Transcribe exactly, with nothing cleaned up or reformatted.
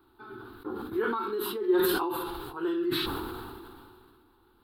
Wir machen es hier jetzt auf Holländisch.